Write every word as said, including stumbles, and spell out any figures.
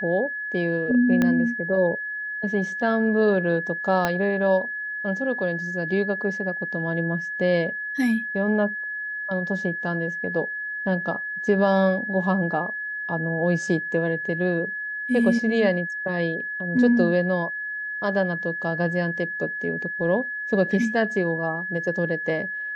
コっていうう国なんですん。けど、私、イスタンブールとか、いろいろ、あの、トルコに実は留学してたこともありまして、はい。いろんな、あの、都市行ったんですけど、なんか、一番ご飯が、あの、美味しいって言われてる、え結構シリアー、に近い、あの、ちょっとうん。上のアダナとかガジアンテップっていうところ、すごいピスはい。タチオがめっちゃ取れて、